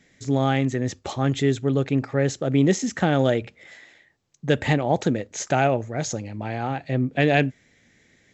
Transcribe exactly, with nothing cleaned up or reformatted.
lines and his punches were looking crisp. I mean, this is kind of like the penultimate style of wrestling in my eye. And, and, and